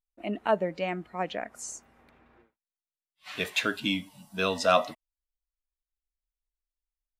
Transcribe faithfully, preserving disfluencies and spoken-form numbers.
and other dam projects. If Turkey builds out the